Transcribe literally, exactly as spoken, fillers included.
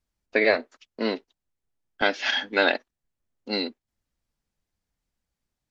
สักอย่างอืมภาษานั่นแหละอืม